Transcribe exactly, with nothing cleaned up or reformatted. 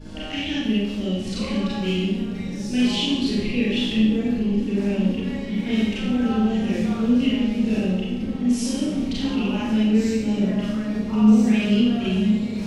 I have no clothes to come to thee. My shoes are pierced and broken with the road. I am torn in leather, wounded with the goad, and so tugging at my weary load. The more I need thee,